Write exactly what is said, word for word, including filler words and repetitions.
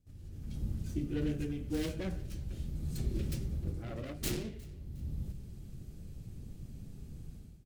Simplemente mi puerta, pues abro así.